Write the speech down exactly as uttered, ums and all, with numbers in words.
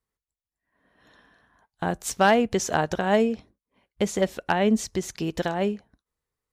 A zwei bis A drei, S F eins bis G drei,